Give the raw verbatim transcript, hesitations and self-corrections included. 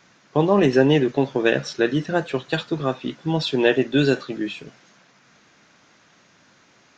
Pendant les années de controverse, la littérature cartographique mentionnait les deux attributions.